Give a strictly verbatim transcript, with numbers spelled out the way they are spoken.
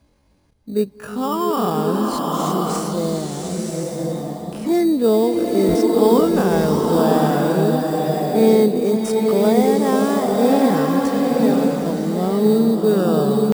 Because, she said, Kendall is on our way, and it's glad I am to help a lone girl.